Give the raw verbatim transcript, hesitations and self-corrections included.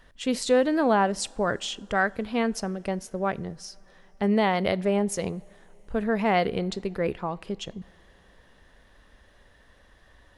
She stood in the latticed porch, dark and handsome against the whiteness, and then, advancing, put her head into the great hall kitchen.